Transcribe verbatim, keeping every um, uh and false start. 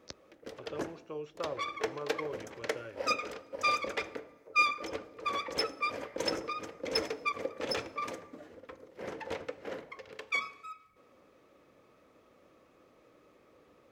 Потому что устал, мозгов не хватает.